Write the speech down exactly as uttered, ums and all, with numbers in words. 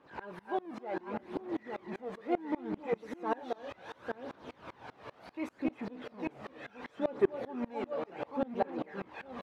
avant d'y aller, il faut vraiment que tu saches qu'est-ce que tu veux trouver. Soit te promener dans les coins de la rue,